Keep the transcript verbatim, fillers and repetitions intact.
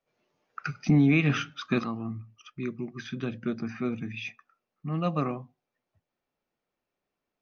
– Так ты не веришь, – сказал он, – чтоб я был государь, Петр Федорович? Ну, добро.